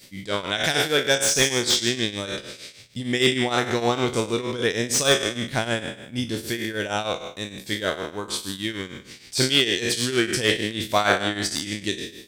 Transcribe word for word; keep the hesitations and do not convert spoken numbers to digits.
you don't. And I kind of feel like that's the same with streaming. Like, you maybe want to go in with a little bit of insight, but you kind of need to figure it out and figure out what works for you. And to me, it's really taken me five years to even get